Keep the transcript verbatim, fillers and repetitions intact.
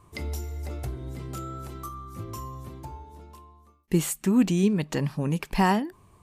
Bist du die mit den Honigperlen?